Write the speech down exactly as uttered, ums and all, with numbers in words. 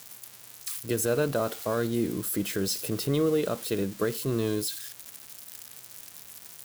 Gazeta dot R U features continually updated breaking news,